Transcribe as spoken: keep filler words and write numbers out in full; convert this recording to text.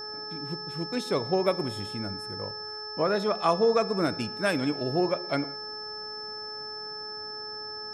副市長が法学部出身なんですけど、私はア法学部なんて言ってないのにお法があの